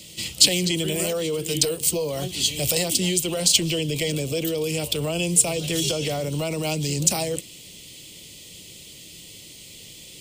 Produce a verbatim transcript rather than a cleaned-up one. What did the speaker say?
changing in an area with a dirt floor. If they have to use the restroom during the game, they literally have to run inside their dugout and run around the entire